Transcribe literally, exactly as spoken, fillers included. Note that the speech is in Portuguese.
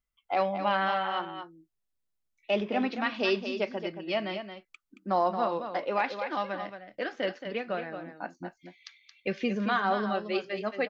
É uma... É literalmente uma rede de academia, né? Nova. Eu acho que é nova, né? Eu não sei, eu descobri agora. Eu fiz uma aula uma vez, mas não foi